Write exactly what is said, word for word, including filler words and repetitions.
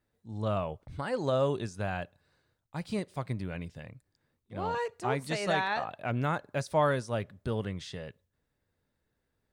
Low. My low is that I can't fucking do anything. You know, what? Don't I just say like that. I, I'm not as far as like building shit.